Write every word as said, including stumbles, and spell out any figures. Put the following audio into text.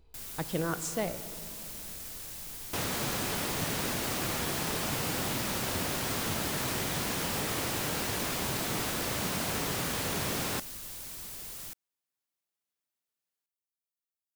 I cannot say.